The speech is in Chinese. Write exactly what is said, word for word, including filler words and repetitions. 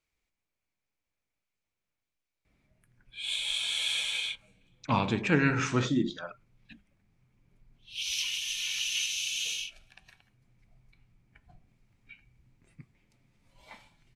啊，对，确实是熟悉一些了。